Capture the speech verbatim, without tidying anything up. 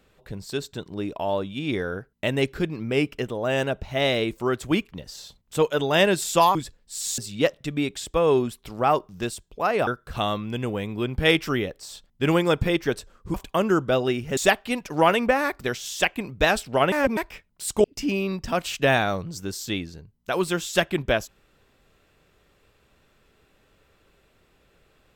consistently all year, and they couldn't make Atlanta pay for its weakness. So Atlanta's soft is yet to be exposed throughout this playoff. Here come the New England Patriots. The New England Patriots, who underbelly his second running back, their second best running back, scored eighteen touchdowns this season. That was their second best.